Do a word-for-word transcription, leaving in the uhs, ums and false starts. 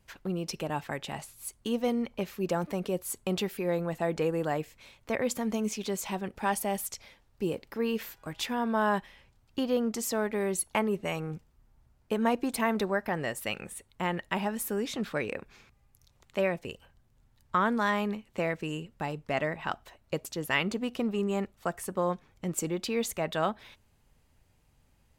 we need to get off our chests. Even if we don't think it's interfering with our daily life, there are some things you just haven't processed, be it grief or trauma, eating disorders, anything. It might be time to work on those things, and I have a solution for you. Therapy. Online therapy by BetterHelp. It's designed to be convenient, flexible, and suited to your schedule.